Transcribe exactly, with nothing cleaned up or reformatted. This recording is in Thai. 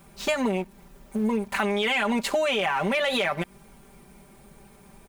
เชี่ยมึงมึงทำงี้ได้เหรอมึงช่วยอ่ะไม่ละเอียด